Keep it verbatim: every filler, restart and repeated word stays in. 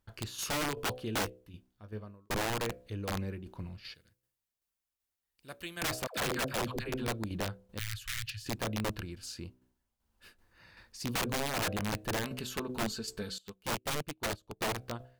ma che solo pochi eletti avevano l'onore e l'onere di conoscere. La prima era stata legata ai poteri della guida e alla sua necessità di nutrirsi. Si vergognava di ammettere anche solo con se stesso che ai tempi quella scoperta